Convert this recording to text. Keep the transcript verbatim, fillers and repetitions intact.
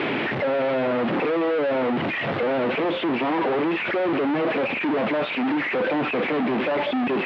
euh, très, euh, très souvent au risque de mettre sur la place publique certains secrets d'État qui